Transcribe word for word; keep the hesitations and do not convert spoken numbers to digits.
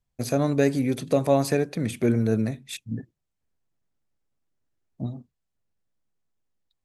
Sen onu belki YouTube'dan falan seyrettin mi hiç bölümlerini? Şimdi. Hı.